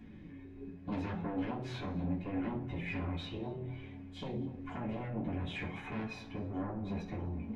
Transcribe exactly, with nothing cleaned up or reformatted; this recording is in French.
Les apognathes sont des météorites différenciés qui proviennent de la surface de grands astéroïdes.